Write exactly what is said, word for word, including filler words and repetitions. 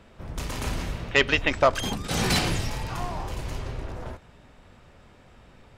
Hey, bleeding top.